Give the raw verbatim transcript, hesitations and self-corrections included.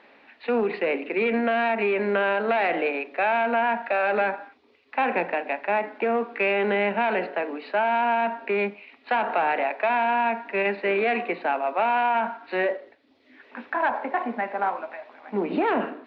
Solsälj rinna, rinnalla, eli kala, kala. Karka, karka, kattiukkene, halesta kui saapi, saapaaria kaakese, jälkisaava vaatse. Kas karatte ka siis näitä laulupeoja? No jaa.